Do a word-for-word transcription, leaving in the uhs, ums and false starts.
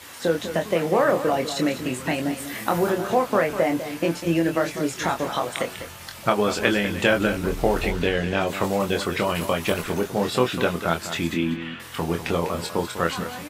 that they were obliged to make these payments and would incorporate them into the university's travel policy. That was Elaine Devlin reporting there. Now for more on this we're joined by Jennifer Whitmore, Social Democrats T D for Wicklow and spokesperson.